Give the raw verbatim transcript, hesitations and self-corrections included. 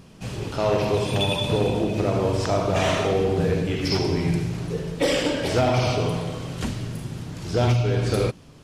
Kao što smo to upravo sada ovdje i čuli. Zašto? Zašto je crkva